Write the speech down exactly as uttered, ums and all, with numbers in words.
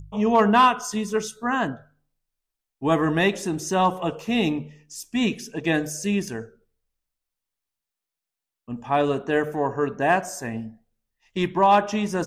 you are not Caesar's friend. Whoever makes himself a king speaks against Caesar." When Pilate therefore heard that saying, he brought Jesus